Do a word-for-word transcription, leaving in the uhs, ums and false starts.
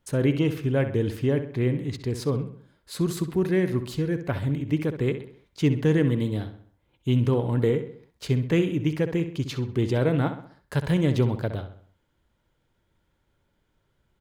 ᱥᱟᱹᱨᱤᱜᱮ Philadelphia train station ᱥᱩᱨᱥᱩᱯᱩᱨ ᱨᱮ ᱨᱩᱠᱷᱤᱭᱟᱹ ᱨᱮ ᱛᱟᱦᱮᱱ ᱤᱫᱤ ᱠᱟᱛᱮ ᱪᱤᱱᱛᱟᱹ ᱨᱮ ᱢᱤᱱᱟᱹᱧᱟ ᱾ ᱤᱧ ᱫᱚ ᱚᱸᱰᱮ ᱪᱷᱤᱱᱛᱟᱹᱭ ᱤᱫᱤ ᱠᱟᱛᱮ ᱠᱤᱪᱷᱩ ᱵᱮᱡᱟᱨᱟᱱᱟᱜ ᱠᱟᱛᱷᱟᱧ ᱟᱸᱡᱚᱢ ᱟᱠᱟᱫᱟ ᱾